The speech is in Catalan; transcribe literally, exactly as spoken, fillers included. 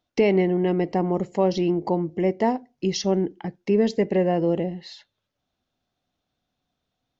Tenen una metamorfosi incompleta i són actives depredadores.